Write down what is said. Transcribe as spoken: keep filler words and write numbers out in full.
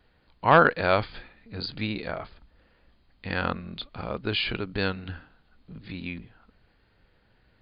R F is V F, and uh, this should have been V